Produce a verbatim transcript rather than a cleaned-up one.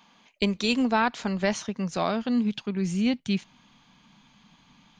In Gegenwart von wässrigen Säuren hydrolysiert die